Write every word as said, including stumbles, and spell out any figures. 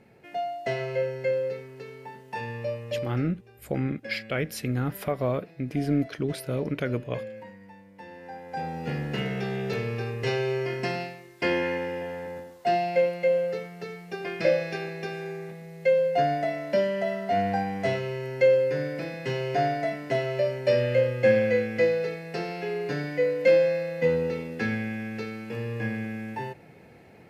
Mann vom Steitzinger Pfarrer in diesem Kloster untergebracht.